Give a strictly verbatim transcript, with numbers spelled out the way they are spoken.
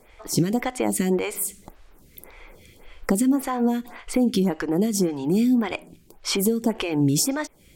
島田克也さんです。風間さんはせんきゅうひゃくななじゅうにねん生まれ、静岡県三島市